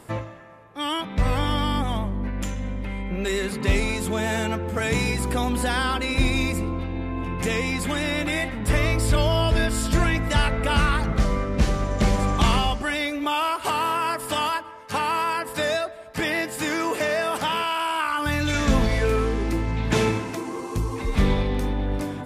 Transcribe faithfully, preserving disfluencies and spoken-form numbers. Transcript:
Uh-uh. There's days when a praise comes out easy, days when it takes all the strength I got. I'll bring my heart fought, heartfelt, been through hell, hallelujah.